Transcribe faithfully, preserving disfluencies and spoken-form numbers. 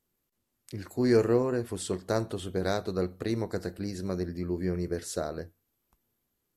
Il cui orrore fu soltanto superato dal primo cataclisma del diluvio universale.